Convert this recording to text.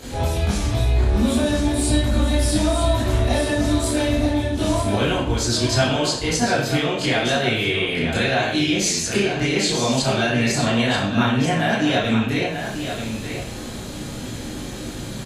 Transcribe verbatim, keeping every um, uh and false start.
Bueno, pues escuchamos esta canción que habla de entrega y es que de eso vamos a hablar en esta mañana, mañana día veinte.